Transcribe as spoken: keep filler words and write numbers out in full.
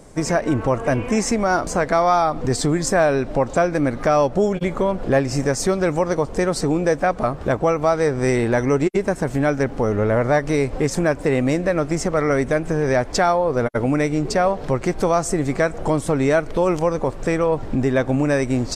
Noticia importantísima, se acaba de subirse al portal de Mercado Público la licitación del borde costero segunda etapa, la cual va desde la Glorieta hasta el final del pueblo. La verdad que es una tremenda noticia para los habitantes de Achao, de la comuna de Quinchao, porque esto va a significar consolidar todo el borde costero de la comuna de Quinchao.